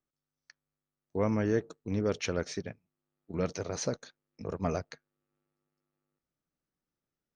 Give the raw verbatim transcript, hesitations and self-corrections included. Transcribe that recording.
Poema haiek unibertsalak ziren, ulerterrazak, normalak.